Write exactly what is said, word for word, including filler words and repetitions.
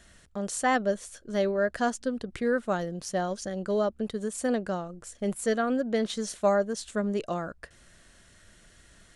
On Sabbaths they were accustomed to purify themselves and go up into the synagogues, and sit on the benches farthest from the ark.